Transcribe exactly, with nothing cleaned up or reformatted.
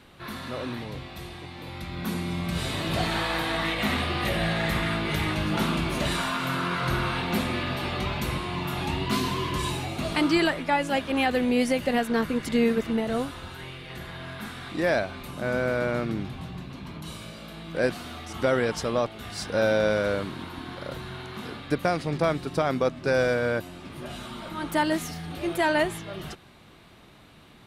Noon mo. And do you like, guys like any other music that has nothing to do with metal? Yeah, um, it varies a lot. Uh, depends from time to time, but. Uh, Come on, tell us. You can tell us.